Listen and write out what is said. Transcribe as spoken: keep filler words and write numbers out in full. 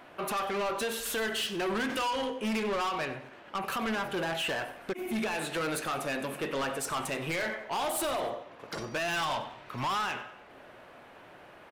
I'm talking about. Just search Naruto eating ramen. I'm coming after that chef. If you guys enjoying this content, don't forget to like this content here. Also, click on the bell. Come on.